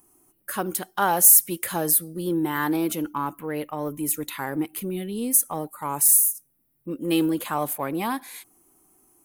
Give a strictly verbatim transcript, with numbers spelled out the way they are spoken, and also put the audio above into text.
come to us because we manage and operate all of these retirement communities all across, namely California.